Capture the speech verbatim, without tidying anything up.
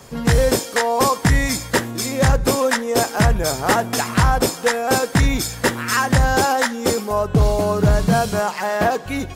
اسكوكي يا دنيا انا هتحداكي على اي مدار انا معاكي.